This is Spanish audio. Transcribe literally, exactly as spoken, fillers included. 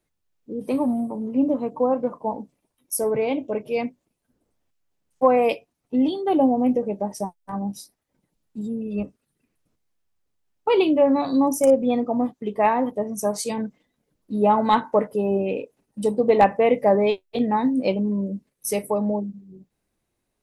y tengo un- lindos recuerdos con, sobre él porque fue lindo los momentos que pasamos. Y fue lindo, no, no sé bien cómo explicar esta sensación y aún más porque yo tuve la perca de él, ¿no? Él mm, se fue muy,